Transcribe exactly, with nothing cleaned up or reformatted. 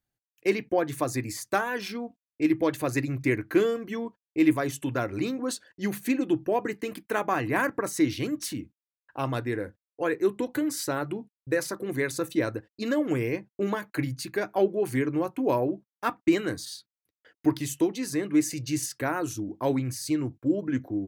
ele pode fazer estágio, ele pode fazer intercâmbio, ele vai estudar línguas e o filho do pobre tem que trabalhar para ser gente? Ah, Madeira, olha, eu tô cansado dessa conversa fiada. E não é uma crítica ao governo atual apenas. Porque estou dizendo, esse descaso ao ensino público,